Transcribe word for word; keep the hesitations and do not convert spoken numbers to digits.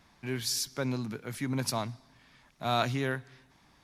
to spend a, little bit, a few minutes on uh, here